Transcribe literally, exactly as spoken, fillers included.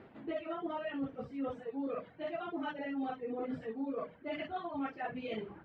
de que vamos a ver a nuestros hijos seguros, de que vamos a tener un matrimonio seguro, de que todo va a marchar bien.